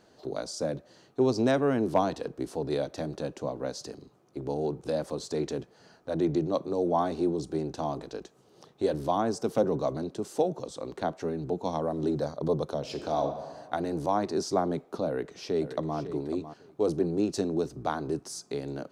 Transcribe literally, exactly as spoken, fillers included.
West said he was never invited before they attempted to arrest him. Igboho therefore stated that he did not know why he was being targeted. He advised the federal government to focus on capturing Boko Haram leader Abubakar Shekau and invite Islamic cleric Sheikh Ahmad Gumi, who has been meeting with bandits in